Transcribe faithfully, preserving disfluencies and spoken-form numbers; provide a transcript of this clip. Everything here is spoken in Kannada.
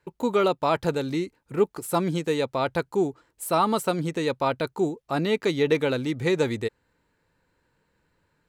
ಋಕ್ಕುಗಳ ಪಾಠದಲ್ಲಿ ಋಕ್ ಸಂಹಿತೆಯ ಪಾಠಕ್ಕೂ ಸಾಮ ಸಂಹಿತೆಯ ಪಾಠಕ್ಕೂ ಅನೇಕ ಎಡೆಗಳಲ್ಲಿ ಭೇದವಿದೆ.